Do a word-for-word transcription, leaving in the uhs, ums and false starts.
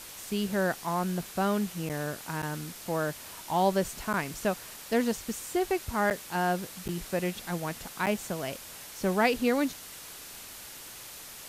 see her on the phone here um, for all this time. So there's a specific part of the footage I want to isolate. So right here, when